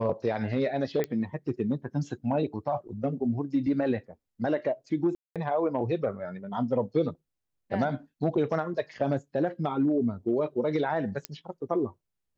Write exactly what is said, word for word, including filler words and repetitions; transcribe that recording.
بالظبط. يعني هي انا شايف ان حته ان انت تمسك مايك وتقف قدام جمهور دي دي ملكه ملكه في جزء منها قوي موهبه يعني من عند ربنا. فعلا. تمام. ممكن يكون عندك خمس تلاف معلومه جواك وراجل عالم بس مش عارف تطلع.